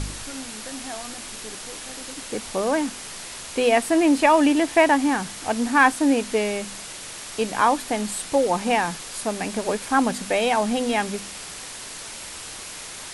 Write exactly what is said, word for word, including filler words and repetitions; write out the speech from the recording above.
Den her under, du sætter på, kan du det? Det prøver jeg. Det er sådan en sjov lille fætter her, og den har sådan et, øh, et afstandsspor her, som man kan rykke frem og tilbage, afhængig af om vi